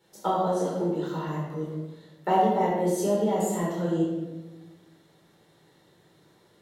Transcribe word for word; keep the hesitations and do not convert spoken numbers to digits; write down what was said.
آغاز خوبی خواهد بود، ولی بر بسیاری از سطح‌های